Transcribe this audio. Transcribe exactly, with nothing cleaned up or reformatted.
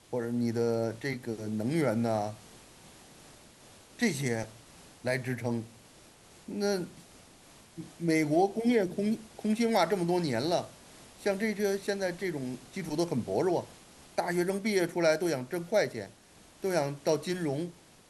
或者你的这个能源呐、这些来支撑。那美国工业空空心化这么多年了，像这些现在这种基础都很薄弱，大学生毕业出来都想挣快钱，都想到金融